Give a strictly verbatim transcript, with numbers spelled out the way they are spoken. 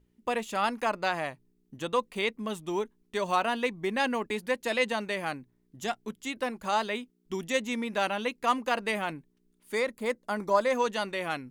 ਪਰੇਸ਼ਾਨ ਕਰਦਾ ਹੈ ਜਦੋਂ ਖੇਤ ਮਜ਼ਦੂਰ ਤਿਉਹਾਰਾਂ ਲਈ ਬਿਨਾਂ ਨੋਟਿਸ ਦੇ ਚਲੇ ਜਾਂਦੇ ਹਨ ਜਾਂ ਉੱਚੀ ਤਨਖ਼ਾਹ ਲਈ ਦੂਜੇ ਜ਼ਿਮੀਂਦਾਰਾਂ ਲਈ ਕੰਮ ਕਰਦੇ ਹਨ। ਫਿਰ ਖੇਤ ਅਣਗੌਲੇ ਹੋ ਜਾਂਦੇ ਹਨ।